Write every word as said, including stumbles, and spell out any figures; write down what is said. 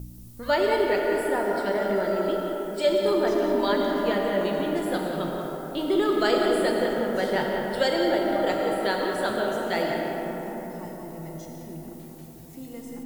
Viral రక్తస్రావ జ్వరాలు అనేవి జంతు మరియు మానవ వ్యాధుల విభిన్న సమూహం. ఇందులో వైరల్ సంక్రమణం వల్ల జ్వరం మరియు రక్తస్రావం సంభవిస్తాయి.